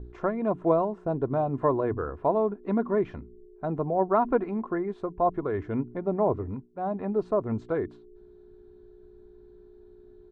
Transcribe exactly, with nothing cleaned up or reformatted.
train of wealth and demand for labor followed immigration and the more rapid increase of population in the northern than in the southern states.